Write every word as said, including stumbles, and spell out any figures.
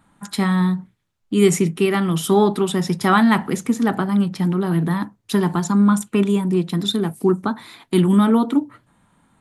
marcha y decir que eran los otros, o sea, se echaban la, es que se la pasan echando la verdad, se la pasan más peleando y echándose la culpa el uno al otro